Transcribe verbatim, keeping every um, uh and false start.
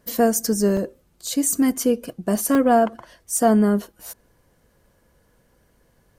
refers to the schismatic Basarab, son of